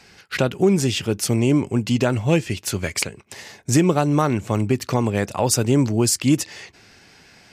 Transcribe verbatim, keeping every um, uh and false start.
statt unsichere zu nehmen und die dann häufig zu wechseln. Simran Mann von Bitkom rät außerdem, wo es geht,